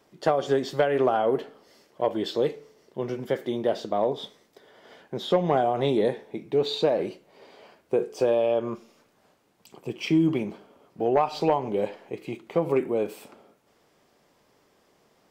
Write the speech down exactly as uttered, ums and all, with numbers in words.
It tells you that it's very loud, obviously, one hundred fifteen decibels. And somewhere on here it does say that um, the tubing will last longer if you cover it with